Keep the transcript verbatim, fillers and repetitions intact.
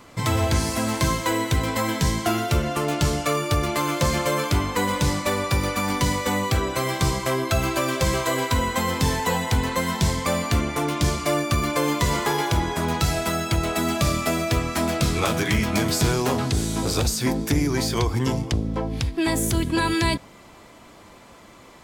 Над рідним селом засвітились вогні, несуть нам надію.